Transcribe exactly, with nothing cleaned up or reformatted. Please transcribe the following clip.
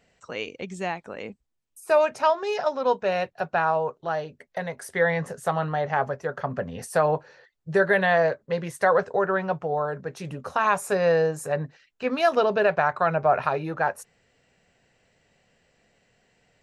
Exactly. Exactly. So tell me a little bit about like an experience that someone might have with your company. So they're going to maybe start with ordering a board, but you do classes, and give me a little bit of background about how you got